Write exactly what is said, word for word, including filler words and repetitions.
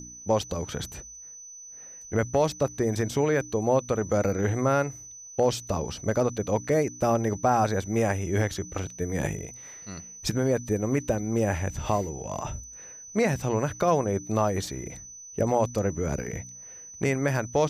postauksesta. Niin me postattiin siinä suljettuun moottoripyöräryhmään postaus. Me katsottiin, että okei, tää on niinku pääasiassa miehiä, yhdeksänkymmentä prosenttia miehiä. Mm. Sitten me miettii, no mitä miehet haluaa. Miehet haluaa nähdä kauniita naisia ja moottoripyöriä. Niin mehän